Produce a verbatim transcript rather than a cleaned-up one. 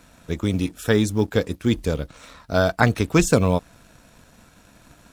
e quindi Facebook e Twitter. Eh, anche questa è una